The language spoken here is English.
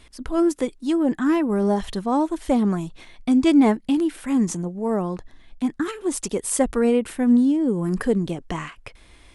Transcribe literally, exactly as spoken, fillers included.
Suppose that you and I were left of all the family and didn't have any friends in the world, and I was to get separated from you and couldn't get back.